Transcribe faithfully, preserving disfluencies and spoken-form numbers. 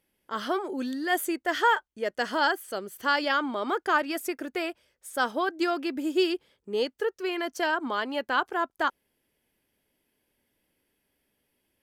अहम् उल्लसितः यतः संस्थायां मम कार्यस्य कृते सहोद्योगिभिः, नेतृत्वेन च मान्यता प्राप्ता।